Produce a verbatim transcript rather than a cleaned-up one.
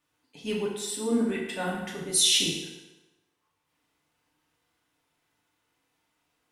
he would soon return to his sheep.